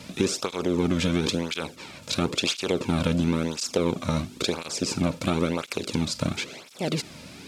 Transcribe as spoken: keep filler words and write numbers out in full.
i z toho důvodu, že věřím, že třeba příští rok nahradí moje místo a přihlásí se na právě Markétinu stáž. Já když